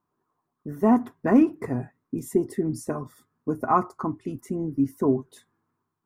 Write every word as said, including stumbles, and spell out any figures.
"That baker," he said to himself, without completing the thought.